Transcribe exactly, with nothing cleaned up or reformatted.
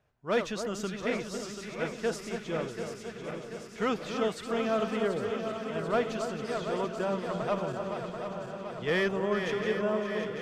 Righteousness and peace have kissed each other. Truth shall spring out of the earth, and righteousness shall look down from heaven. Yea, the Lord shall give down